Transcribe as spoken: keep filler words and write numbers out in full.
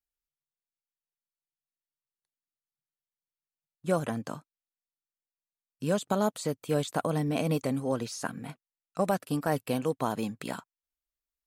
Johdanto. Jospa lapset, joista olemme eniten huolissamme, ovatkin kaikkein lupaavimpia.